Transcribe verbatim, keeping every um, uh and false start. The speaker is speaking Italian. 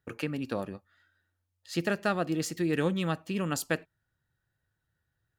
purché meritorio. Si trattava di restituire ogni mattino un aspetto